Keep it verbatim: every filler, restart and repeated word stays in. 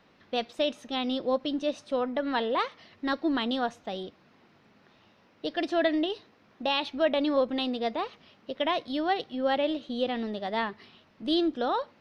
Websites కానీ open చేసి చూడడం వల్ల నాకు మనీ వస్తాయి. ఇక్కడ చూడండి డాష్ బోర్డ్ అని ఓపెన్ అయింది కదా, ఇక్కడ యువర్ యూఆర్ఎల్ హియర్ అని ఉంది కదా, దీంట్లో